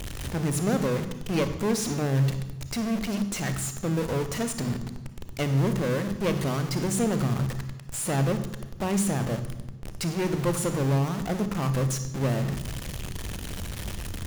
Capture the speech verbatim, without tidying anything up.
From his mother, he had first learned to repeat texts from the Old Testament, and with her he had gone to the synagogue, Sabbath by Sabbath, to hear the books of the law and the prophets read.